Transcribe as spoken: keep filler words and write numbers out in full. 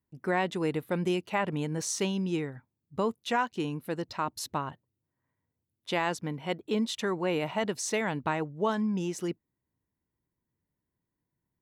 graduated from the academy in the same year, both jockeying for the top spot. Jasmine had inched her way ahead of Saren by one measly